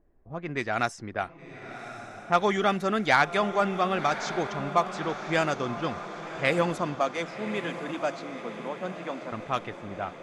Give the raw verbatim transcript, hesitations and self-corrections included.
확인되지 않았습니다. 사고 유람선은 야경 관광을 마치고 정박지로 귀환하던 중 대형 선박에 후미를 들이받친 것으로 현지 경찰은 파악했습니다.